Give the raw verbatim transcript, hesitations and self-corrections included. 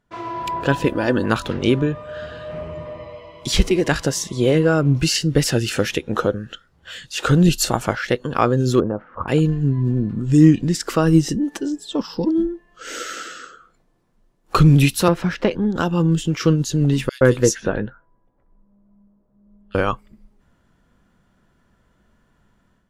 Gerade fällt mir ein mit Nacht und Nebel. Ich hätte gedacht, dass Jäger ein bisschen besser sich verstecken können. Sie können sich zwar verstecken, aber wenn sie so in der freien Wildnis quasi sind, das ist doch schon... Können sich zwar verstecken, aber müssen schon ziemlich weit weg sein. Naja.